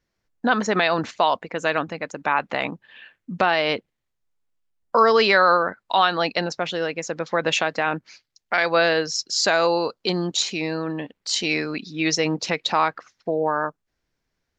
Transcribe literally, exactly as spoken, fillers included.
not gonna say my own fault because I don't think it's a bad thing, but earlier on, like, and especially like I said before the shutdown, I was so in tune to using TikTok for